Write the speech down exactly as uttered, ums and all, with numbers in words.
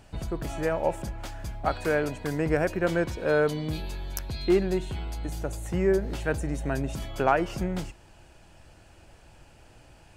Wirklich sehr oft aktuell und ich bin mega happy damit. Ähm, ähnlich ist das Ziel. Ich werde sie diesmal nicht bleichen. Ich